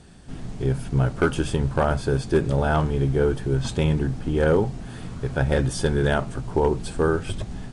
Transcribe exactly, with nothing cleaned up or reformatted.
If my purchasing process didn't allow me to go to a standard P O, if I had to send it out for quotes first,